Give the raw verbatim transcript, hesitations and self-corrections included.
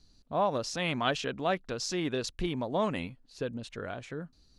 "All the same, I should like to see this P. Maloney," said Mister Asher.